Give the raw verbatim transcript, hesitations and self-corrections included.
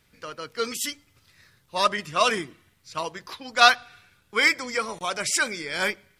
得到更新。话必条例，少必枯干，唯独耶和华的圣言